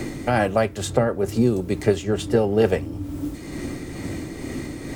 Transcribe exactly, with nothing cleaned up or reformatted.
I'd like to start with you because you're still living.